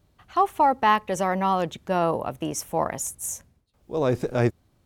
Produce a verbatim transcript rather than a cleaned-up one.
How far back does our knowledge go of these forests? Well, I, th I